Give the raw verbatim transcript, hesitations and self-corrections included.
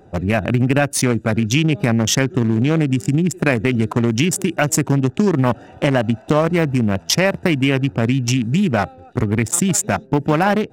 Ringrazio i parigini che hanno scelto l'unione di sinistra e degli ecologisti al secondo turno. È la vittoria di una certa idea di Parigi viva, progressista, popolare